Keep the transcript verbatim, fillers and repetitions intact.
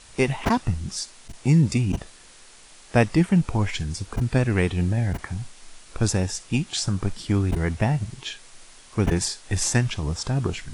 It happens, indeed, that different portions of Confederated America possess each some peculiar advantage for this essential establishment.